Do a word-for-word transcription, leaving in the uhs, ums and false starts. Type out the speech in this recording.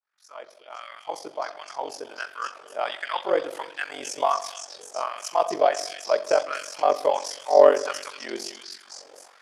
site uh, hosted by one host in the network. Uh, you can operate it from any smart, uh, smart device, like tablets, smartphones, or desktop use.